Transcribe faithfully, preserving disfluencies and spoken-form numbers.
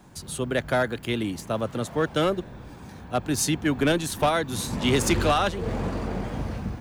sobre a carga que ele estava transportando. A princípio, grandes fardos de reciclagem.